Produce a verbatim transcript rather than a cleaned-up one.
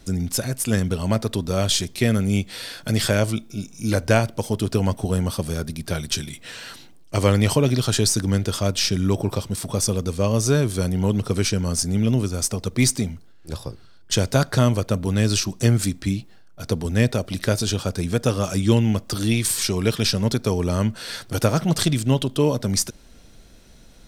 זה נמצא אצלהם ברמת התודעה שכן, אני, אני חייב לדעת פחות או יותר מה קורה עם החוויה הדיגיטלית שלי. אבל אני יכול להגיד לך שיש סגמנט אחד שלא כל כך מפוקס על הדבר הזה, ואני מאוד מקווה שהם מאזינים לנו, וזה הסטארט-אפיסטים. נכון. כשאתה קם ואתה בונה איזשהו אם וי פי, אתה בונה את האפליקציה שלך, אתה הבאת רעיון מטריף שהולך לשנות את העולם, ואתה רק מתחיל לבנות אותו, אתה מסת...